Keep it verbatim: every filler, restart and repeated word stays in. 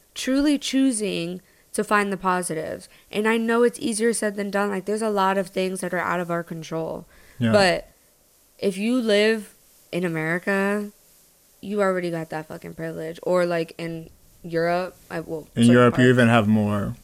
truly choosing to find the positives. And I know it's easier said than done. Like, there's a lot of things that are out of our control. Yeah. But if you live in America, you already got that fucking privilege. Or, like, in Europe. I, well, in Europe, parts. You even have more